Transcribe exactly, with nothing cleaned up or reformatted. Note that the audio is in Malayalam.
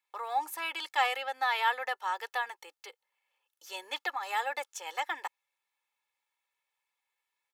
റോങ് സൈഡിൽ കയറി വന്ന അയാളുടെ ഭാഗത്താണ് തെറ്റ്. എന്നിട്ടും അയാളുടെ ചെല കണ്ട